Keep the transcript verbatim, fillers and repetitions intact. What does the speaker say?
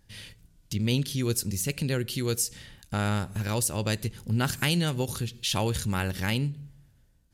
die Main Keywords und die Secondary Keywords äh, herausarbeite und nach einer Woche schaue ich mal rein,